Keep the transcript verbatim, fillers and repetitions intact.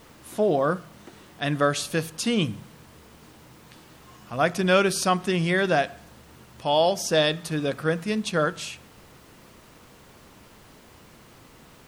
four and verse fifteen. I'd like to notice something here that Paul said to the Corinthian church.